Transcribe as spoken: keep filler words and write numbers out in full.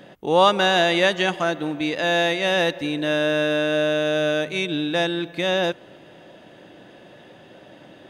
وما يجحد بآياتنا إلا الكافرون.